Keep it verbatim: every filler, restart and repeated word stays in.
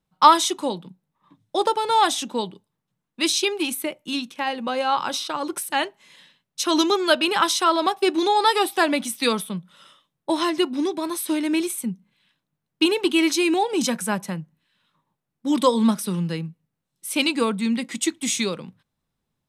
Aşık oldum. O da bana aşık oldu. Ve şimdi ise ilkel, bayağı aşağılık sen çalımınla beni aşağılamak ve bunu ona göstermek istiyorsun. O halde bunu bana söylemelisin. Benim bir geleceğim olmayacak zaten. Burada olmak zorundayım. Seni gördüğümde küçük düşüyorum.